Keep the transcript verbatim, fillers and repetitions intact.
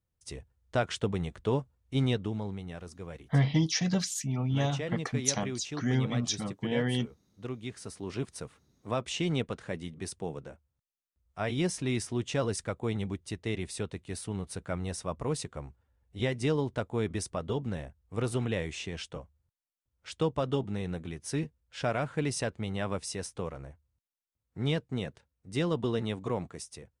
так, чтобы никто и не думал меня разговорить. Начальника я приучил понимать жестикуляцию других сослуживцев, вообще не подходить без повода. А если и случалось какой-нибудь тетери все-таки сунуться ко мне с вопросиком, я делал такое бесподобное, вразумляющее что? Что подобные наглецы шарахались от меня во все стороны. Нет-нет, дело было не в громкости,